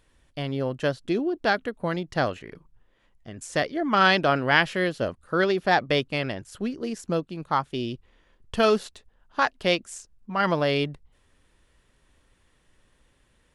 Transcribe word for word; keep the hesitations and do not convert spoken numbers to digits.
And you'll just do what Doctor Corny tells you, and set your mind on rashers of curly fat bacon and sweetly smoking coffee, toast, hot cakes, marmalade,